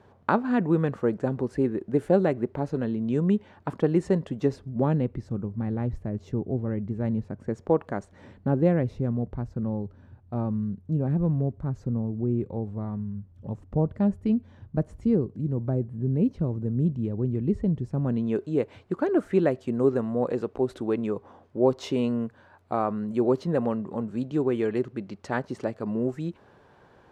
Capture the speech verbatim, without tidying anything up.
I've had women, for example, say that they felt like they personally knew me after listening to just one episode of my lifestyle show over a Design Your Success podcast. Now, there I share more personal, um, you know, I have a more personal way of um, of podcasting, but still, you know, by the nature of the media, when you're listening to someone in your ear, you kind of feel like you know them more as opposed to when you're watching, um, you're watching them on, on video where you're a little bit detached. It's like a movie.